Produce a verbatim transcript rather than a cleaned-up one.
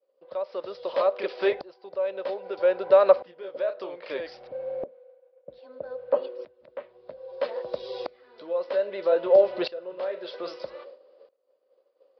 Krasser bist doch hart gefickt, ist du deine Runde, wenn du danach die Bewertung kriegst. Du hast Envy, weil du auf mich ja nur neidisch bist.